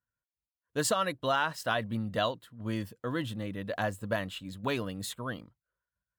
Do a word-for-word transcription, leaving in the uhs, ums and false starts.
The sonic blast I'd been dealt with originated as the Banshee's wailing scream.